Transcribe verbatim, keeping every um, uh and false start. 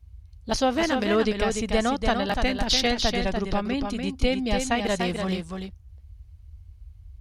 La sua vena melodica si denota nell'attenta scelta di raggruppamenti di temi assai gradevoli.